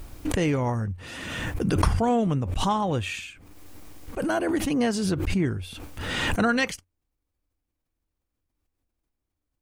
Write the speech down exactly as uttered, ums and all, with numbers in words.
they are, and the chrome and the polish. But not everything as it appears. And our next